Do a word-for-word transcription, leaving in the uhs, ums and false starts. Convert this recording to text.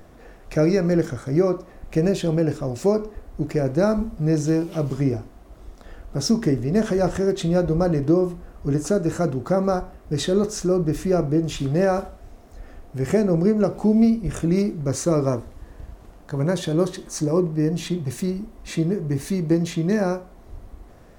כאריה מלך החיות, כנשר מלך העופות, וכאדם נזר הבריאה. פסוק ה' והנה חיה אחרת שנייה דומה לדוב, ולצד אחד הוקמה, ושלוש צלעות בפיה בין שיניה, וכן אומרים לה קומי אכלי בשר רב. הכוונה שלוש צלעות בין ש... בפי, שיני... בפי בין שיניה,